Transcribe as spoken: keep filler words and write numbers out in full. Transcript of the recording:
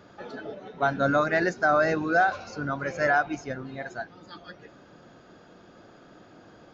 Cuando logre el estado de Buda, su nombre será Visión Universal.